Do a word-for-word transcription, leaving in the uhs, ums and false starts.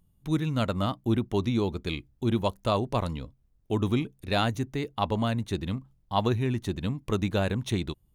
പൂരിൽ നടന്ന ഒരു പൊതുയോഗത്തിൽ ഒരു വക്താവ് പറഞ്ഞു: ഒടുവിൽ രാജ്യത്തെ അപമാനിച്ചതിനും അവഹേളിച്ചതിനും പ്രതികാരം ചെയ്തു